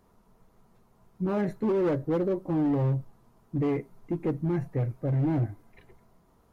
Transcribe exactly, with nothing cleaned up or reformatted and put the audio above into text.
No estuve de acuerdo con lo de Ticketmaster para nada.